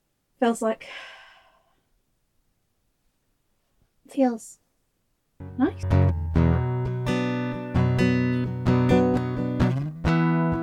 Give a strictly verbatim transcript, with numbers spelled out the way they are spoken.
Feels like... Feels nice.